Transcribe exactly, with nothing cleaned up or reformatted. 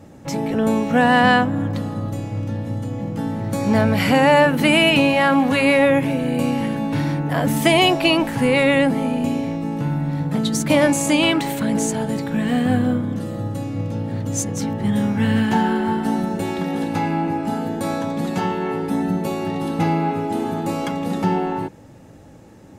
Ticking around, and I'm heavy, I'm weary, not thinking clearly. I just can't seem to find solid ground since you've been around.